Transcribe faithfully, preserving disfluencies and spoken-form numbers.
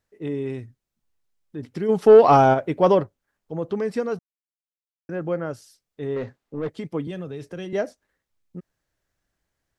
eh, el triunfo a Ecuador. Como tú mencionas, tener buenas, eh, un equipo lleno de estrellas,